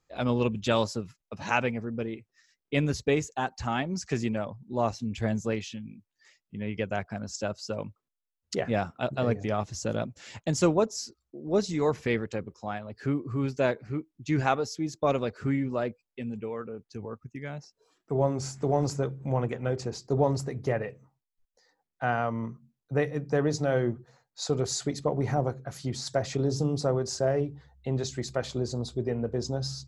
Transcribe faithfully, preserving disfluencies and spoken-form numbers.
I'm a little bit jealous of of having everybody in the space at times, because, you know, lost in translation, you know, you get that kind of stuff. So yeah, yeah, I, I yeah, like yeah. the office setup. And so what's what's your favorite type of client? Like who who's that? Who do you have a sweet spot of like who you like in the door to to work with you guys? The ones the ones that want to get noticed, the ones that get it. Um, they, there is no sort of sweet spot. We have a, a few specialisms, I would say, industry specialisms within the business.